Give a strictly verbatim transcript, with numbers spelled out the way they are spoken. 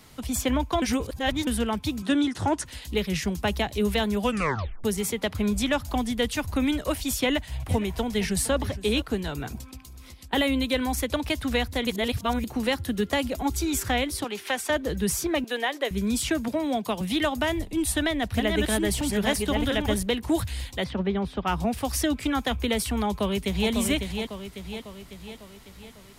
Officiellement quand Jeux olympiques deux mille trente. Les régions PACA et Auvergne-Rhône-Alpes posaient cet après-midi leur candidature commune officielle, promettant des jeux sobres et économes. À la une également, cette enquête ouverte à la découverte de tags anti-Israël sur les façades de six McDonald's à Vénissieux, Bron ou encore Villeurbanne, une semaine après la dégradation du restaurant de la place Bellecour. La surveillance sera renforcée, aucune interpellation n'a encore été réalisée.